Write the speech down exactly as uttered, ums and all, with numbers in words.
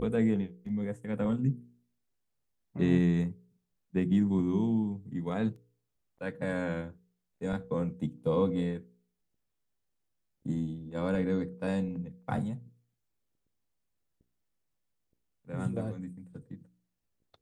Puta que el mismo que hace Catabaldi. Mm. Eh, de Kid Voodoo, igual. Saca temas con TikToker. Y ahora creo que está en España, grabando ¿Verdad? con distintos artistas.